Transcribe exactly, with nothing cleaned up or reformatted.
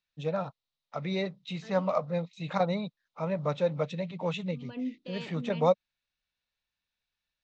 मुझे ना अभी ये चीज से हम अरे अपने सीखा नहीं, हमने बच बचने की कोशिश नहीं की, मन क्योंकि फ्यूचर बहुत